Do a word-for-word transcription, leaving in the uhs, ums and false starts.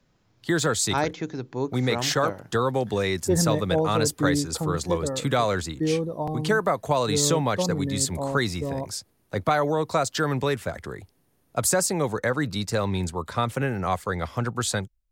Here's our secret. I took the book we make sharp, her. durable blades and sell them at honest prices for as low as two dollars each. We care about quality so much that we do some crazy things, like buy a world-class German blade factory. Obsessing over every detail means we're confident in offering one hundred percent